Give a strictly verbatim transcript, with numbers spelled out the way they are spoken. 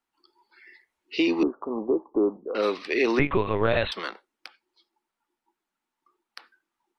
He was convicted of illegal harassment.